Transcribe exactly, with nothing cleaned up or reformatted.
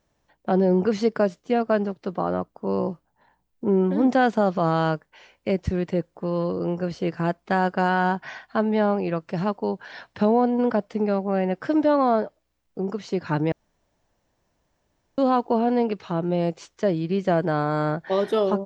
나는 응급실까지 뛰어간 적도 많았고, 음, 응. 혼자서 막 애 둘 데리고 응급실 갔다가 한 명 이렇게 하고 병원 같은 경우에는 큰 병원 응급실 가면 하고 하는 게 밤에 진짜 일이잖아. 밖 맞아.